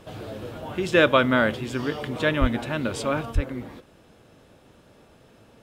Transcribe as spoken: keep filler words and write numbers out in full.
He's there by merit. He's a genuine contender, so I have to take him